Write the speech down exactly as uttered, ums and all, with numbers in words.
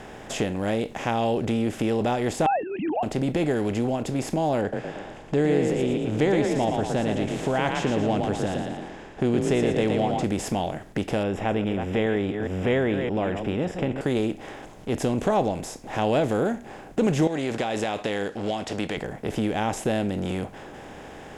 right? How do you feel about your size? Would you want to be bigger? Would you want to be smaller? There is a very small percentage, a fraction of one percent, who would say that they want to be smaller, because having a very, very large penis can create its own problems. However, the majority of guys out there want to be bigger. If you ask them and you